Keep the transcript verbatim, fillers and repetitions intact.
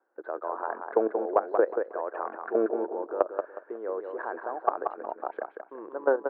这个高喊中国万岁，高唱中国国歌，并有欺汉脏话的情况发生。嗯，那么